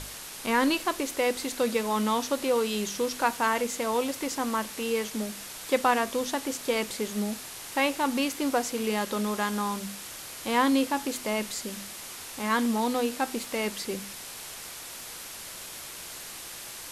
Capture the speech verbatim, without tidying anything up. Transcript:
Εάν είχα πιστέψει στο γεγονός ότι ο Ιησούς καθάρισε όλες τις αμαρτίες μου και παρατούσα τις σκέψεις μου, θα είχα μπει στην Βασιλεία των Ουρανών. Εάν είχα πιστέψει, εάν μόνο είχα πιστέψει.